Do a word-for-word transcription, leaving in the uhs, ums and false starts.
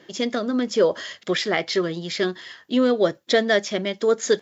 以前等那么久不是来质问医生，因为我真的前面多次